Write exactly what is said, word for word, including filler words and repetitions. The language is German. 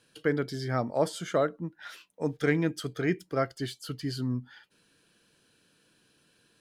Bänder, die sie haben, auszuschalten und dringen zu dritt praktisch zu diesem